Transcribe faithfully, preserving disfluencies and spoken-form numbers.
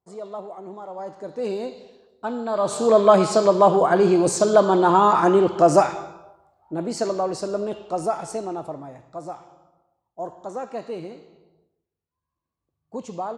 रज़ियल्लाहु अन्हुमा रवायत करते हैं अन्ना रसूलुल्लाह सल्लल्लाहु अलैहि वसल्लम नहा अनिल क़ज़ा, नबी सल्लल्लाहु अलैहि वसल्लम ने क़ज़ा से मना फरमाया। क़ज़ा, और क़ज़ा कहते हैं कुछ बाल